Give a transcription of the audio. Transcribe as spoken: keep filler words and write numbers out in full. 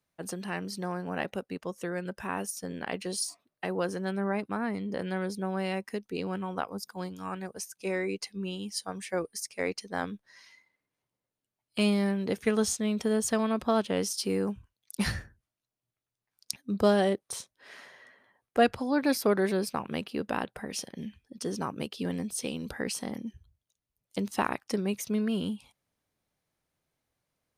sometimes knowing what I put people through in the past, and I just, I wasn't in the right mind, and there was no way I could be when all that was going on. It was scary to me, so I'm sure it was scary to them. And if you're listening to this, I want to apologize to you. But bipolar disorder does not make you a bad person. It does not make you an insane person. In fact, it makes me me.